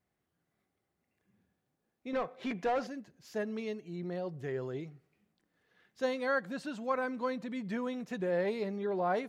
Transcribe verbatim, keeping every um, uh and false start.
You know, He doesn't send me an email daily saying, Eric, this is what I'm going to be doing today in your life.